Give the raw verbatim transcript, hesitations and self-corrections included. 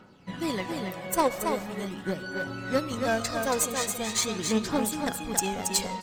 为了人，造福人民的理论。人民的创造性实践是理论创新的不竭源泉。